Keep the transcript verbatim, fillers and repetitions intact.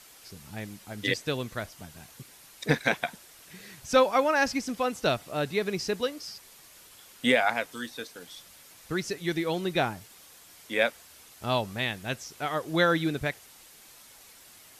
So I'm I'm just yeah. still impressed by that. So I want to ask you some fun stuff. Uh, do you have any siblings? Yeah, I have three sisters. Three. Si you're the only guy. Yep. Oh man, that's. Uh, where are you in the pec?